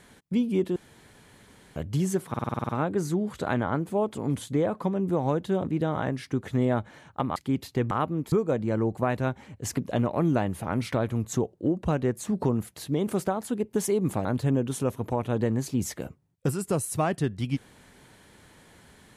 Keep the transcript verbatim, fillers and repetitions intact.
Wie geht es? Diese Frage sucht eine Antwort und der kommen wir heute wieder ein Stück näher. Am Abend geht der Abend-Bürgerdialog weiter. Es gibt eine Online-Veranstaltung zur Oper der Zukunft. Mehr Infos dazu gibt es ebenfalls. Antenne Düsseldorf-Reporter Dennis Lieske. Es ist das zweite Digi-